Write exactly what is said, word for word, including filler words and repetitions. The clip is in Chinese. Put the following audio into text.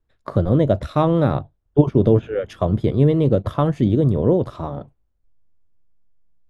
可能那个汤啊，多数都是成品，因为那个汤是一个牛肉汤。